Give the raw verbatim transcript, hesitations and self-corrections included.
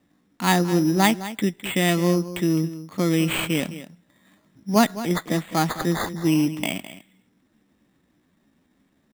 I would like to travel to Croatia. What is the fastest way there?